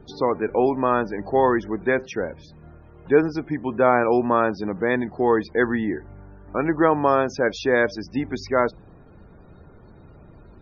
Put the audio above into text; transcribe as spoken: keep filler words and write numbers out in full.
taught that old mines and quarries were death traps. Dozens of people die in old mines and abandoned quarries every year. Underground mines have shafts as deep as skyscrapers.